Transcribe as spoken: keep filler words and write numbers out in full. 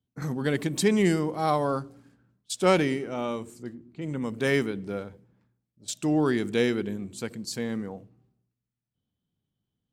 We're going to continue our study of the kingdom of David, the, the story of David in Second Samuel.